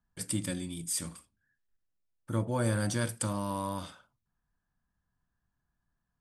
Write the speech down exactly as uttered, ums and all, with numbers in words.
partite all'inizio, però poi a una certa